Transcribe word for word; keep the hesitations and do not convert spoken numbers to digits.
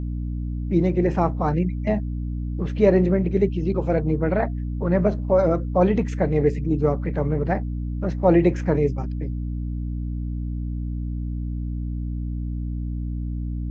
पीने के लिए साफ पानी नहीं है, उसकी अरेंजमेंट के लिए किसी को फर्क नहीं पड़ रहा है, उन्हें बस पॉलिटिक्स करनी है बेसिकली, जो आपके टर्म में बताए, बस पॉलिटिक्स करनी है इस बात पे.